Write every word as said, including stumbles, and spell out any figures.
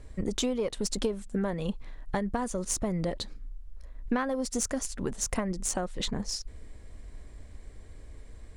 Juliet was to give the money, and Basil to spend it. Mallow was disgusted with this candid selfishness.